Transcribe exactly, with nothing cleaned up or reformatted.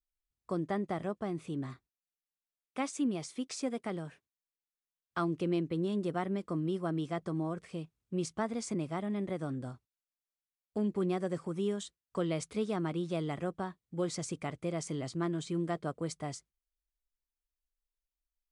Con tanta ropa encima. Casi me asfixio de calor. Aunque me empeñé en llevarme conmigo a mi gato Moortje, mis padres se negaron en redondo. Un puñado de judíos, con la estrella amarilla en la ropa, bolsas y carteras en las manos y un gato a cuestas,